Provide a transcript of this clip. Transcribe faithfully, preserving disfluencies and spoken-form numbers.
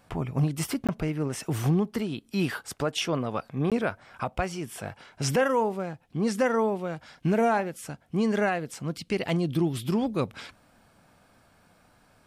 поле. У них действительно появилась внутри их сплоченного мира оппозиция. Здоровая, нездоровая, нравится, не нравится. Но теперь они друг с другом